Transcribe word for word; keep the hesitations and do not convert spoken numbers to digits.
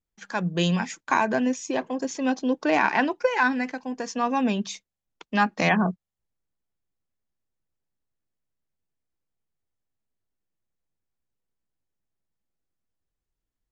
ficar bem machucada nesse acontecimento nuclear. É nuclear, né, que acontece novamente na Terra.